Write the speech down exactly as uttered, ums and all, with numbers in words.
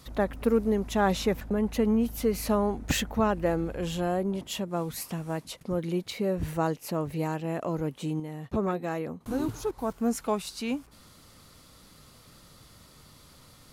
W tak trudnym czasie męczennicy są przykładem, że nie trzeba ustawać w modlitwie, w walce o wiarę, o rodzinę. Pomagają. Dają przykład męskości.